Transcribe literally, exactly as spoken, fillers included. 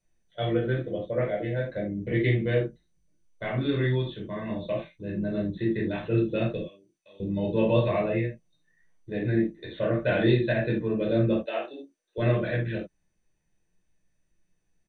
او لا زلت بتفرج عليها كان بريكنج باد. بعمل له ري واتش بمعنى اصح، لان انا نسيت الاحداث بتاعته، او او الموضوع باظ عليا، لان اتفرجت عليه ساعه البروباجندا بتاعته، وانا ما بحبش.